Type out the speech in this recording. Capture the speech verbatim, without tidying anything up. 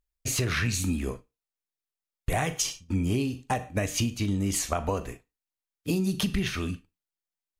жизнью. Пять дней относительной свободы. И не кипишуй.